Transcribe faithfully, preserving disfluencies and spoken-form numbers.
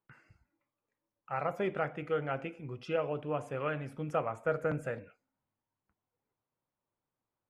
Arrazoi praktikoengatik gutxiagotua zegoen hizkuntza baztertzen zen.